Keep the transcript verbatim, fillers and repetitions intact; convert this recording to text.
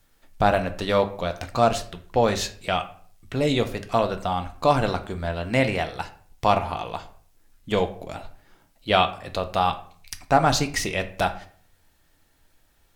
pärjännyttä joukkuetta karsittu pois ja playoffit aloitetaan kaksikymmentäneljä parhaalla joukkueella. Ja, ja tota, tämä siksi, että